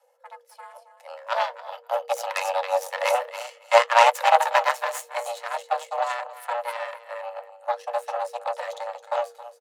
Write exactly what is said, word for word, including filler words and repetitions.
ein bisschen eingelöst. Aber jetzt kommen wir zu das, was die Schauspielschule von der Hochschule für Musik und Darstellung